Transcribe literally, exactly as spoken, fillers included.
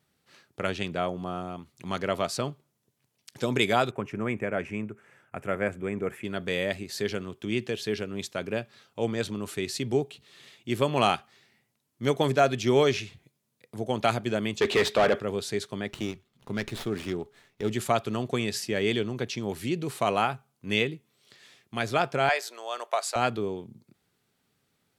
para agendar uma, uma gravação. Então, obrigado, continue interagindo através do Endorfina B R, seja no Twitter, seja no Instagram ou mesmo no Facebook. E vamos lá. Meu convidado de hoje, vou contar rapidamente aqui a história para vocês, como é que, como é que surgiu. Eu, de fato, não conhecia ele, eu nunca tinha ouvido falar nele, mas lá atrás, no ano passado,